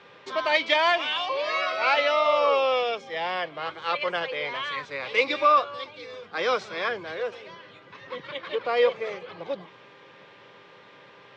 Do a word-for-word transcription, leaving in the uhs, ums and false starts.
Pa tayo dyan? Ayos! Yan, mga kaapo natin. Saya-saya. Thank you po. Ayos, ayan, ayos. Dito tayo kay... Naku,